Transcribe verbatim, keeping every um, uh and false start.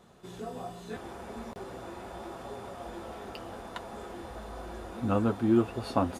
Another beautiful sunset.